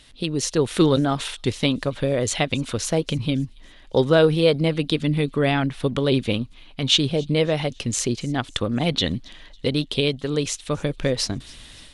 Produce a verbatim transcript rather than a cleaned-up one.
He was still fool enough to think of her as having forsaken him, although he had never given her ground for believing, and she had never had conceit enough to imagine, that he cared the least for her person.